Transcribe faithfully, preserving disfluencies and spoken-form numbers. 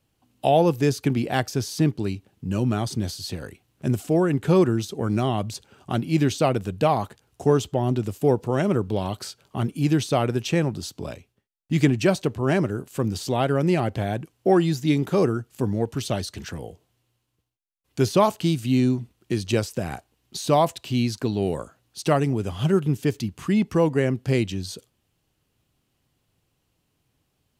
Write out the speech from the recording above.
All of this can be accessed simply, no mouse necessary. And the four encoders, or knobs, on either side of the dock correspond to the four parameter blocks on either side of the channel display. You can adjust a parameter from the slider on the iPad or use the encoder for more precise control. The SoftKey View is just that, soft keys galore, starting with one hundred fifty pre-programmed pages